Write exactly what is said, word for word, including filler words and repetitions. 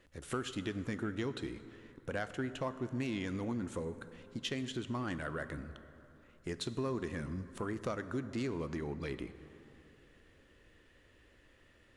At first he didn't think her guilty, but after he talked with me and the womenfolk, he changed his mind, I reckon. It's a blow to him, for he thought a good deal of the old lady.